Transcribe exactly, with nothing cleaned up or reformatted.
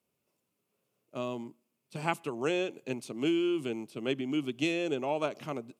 um, to have to rent and to move and to maybe move again and all that kind of